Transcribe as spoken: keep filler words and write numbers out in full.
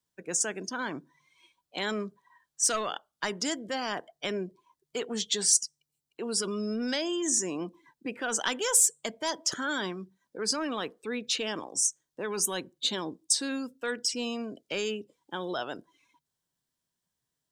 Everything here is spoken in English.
like a second time. And so I did that, and it was just, it was amazing because I guess at that time, there was only like three channels. There was like channel two, thirteen, eight, and eleven.